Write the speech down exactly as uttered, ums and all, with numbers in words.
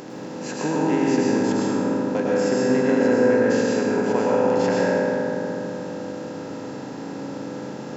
School is a good school, but it simply doesn't match the comfort of the child.